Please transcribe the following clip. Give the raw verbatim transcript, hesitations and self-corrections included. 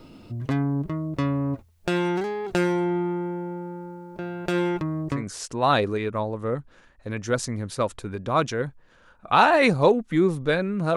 Slyly at Oliver and addressing himself to the Dodger, "I hope you've been